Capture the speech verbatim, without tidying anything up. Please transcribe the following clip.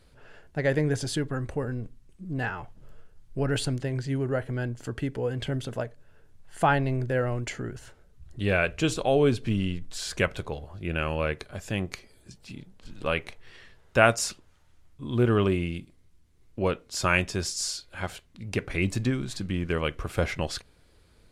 Like, I think this is super important now. What are some things you would recommend for people in terms of like finding their own truth? Yeah, just always be skeptical, you know, like I think like that's literally what scientists have to get paid to do, is to be their like professional